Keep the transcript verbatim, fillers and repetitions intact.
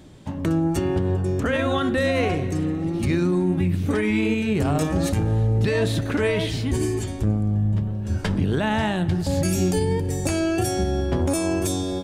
Pray one day that you'll be free of this desecration of your land and sea.